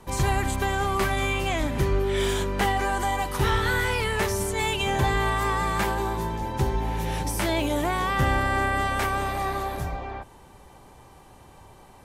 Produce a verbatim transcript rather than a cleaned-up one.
Church bell ringing, better than a choir. Sing it out, sing it out.